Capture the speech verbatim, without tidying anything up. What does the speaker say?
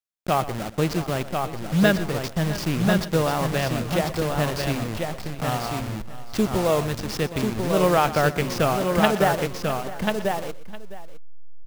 talking about places like talking about Memphis, Tennessee, Huntsville, Alabama, Jackson, Tennessee, Jackson, Tennessee, um, Tupelo, Mississippi, Tupelo, Little Rock, Arkansas, Little Rock, Arkansas, kind of that, kind of that.